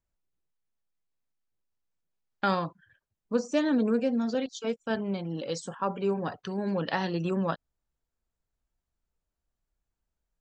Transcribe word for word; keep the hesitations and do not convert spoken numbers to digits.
اه، بصي انا من وجهة نظري شايفة ان ال- الصحاب ليهم وقتهم والاهل ليهم